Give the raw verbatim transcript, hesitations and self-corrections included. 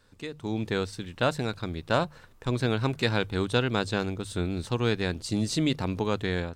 도움되었으리라 생각합니다. 평생을 함께할 배우자를 맞이하는 것은 서로에 대한 진심이 담보가 되어야